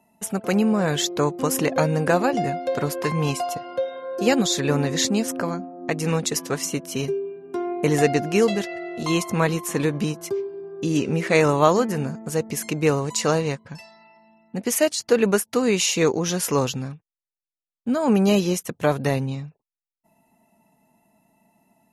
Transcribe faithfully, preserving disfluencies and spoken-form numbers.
ясно понимаю, что после Анны Гавальда «Просто вместе», Януша Леона Вишневского «Одиночество в сети», Элизабет Гилберт «Есть, молиться, любить» и Михаила Володина «Записки белого человека» написать что-либо стоящее уже сложно. Но у меня есть оправдание.